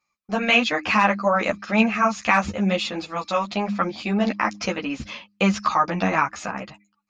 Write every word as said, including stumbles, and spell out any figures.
The major category of greenhouse gas emissions resulting from human activities is carbon dioxide.